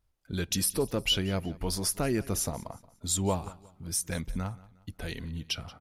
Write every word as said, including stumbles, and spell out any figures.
Lecz istota przejawu pozostaje ta sama, zła, występna i tajemnicza.